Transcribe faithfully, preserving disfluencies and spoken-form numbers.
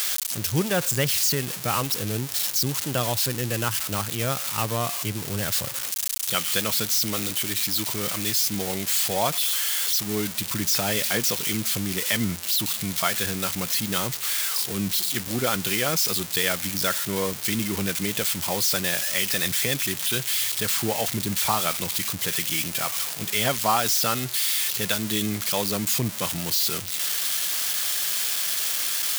Und hundertsechzehn BeamtInnen suchten daraufhin in der Nacht nach ihr, aber eben ohne Erfolg. Ja, dennoch setzte man natürlich die Suche am nächsten Morgen fort. Sowohl die Polizei als auch eben Familie M suchten weiterhin nach Martina. Und ihr Bruder Andreas, also der, wie gesagt, nur wenige hundert Meter vom Haus seiner Eltern entfernt lebte, der fuhr auch mit dem Fahrrad noch die komplette Gegend ab. Und er war es dann, der dann den grausamen Fund machen musste.